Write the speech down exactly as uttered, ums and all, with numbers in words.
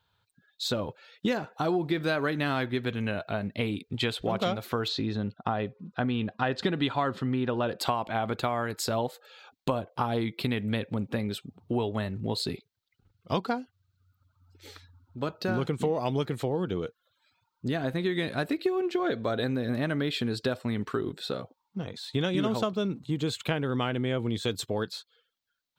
So yeah, I will give that right now. I give it an an eight. Just watching okay. the first season, I I mean, I, it's going to be hard for me to let it top Avatar itself, but I can admit when things will win. We'll see. Okay. But uh, I'm looking forward. I'm looking forward to it. Yeah, I think you're gonna. I think you'll enjoy it, bud. And the, and the animation is definitely improved. So nice. You know, you, you know something. You just kind of reminded me of when you said sports.